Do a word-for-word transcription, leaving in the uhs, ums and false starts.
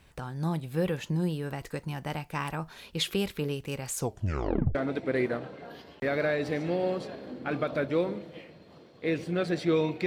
nagy vörös női övet kötni a derekára, és férfi létére szokni.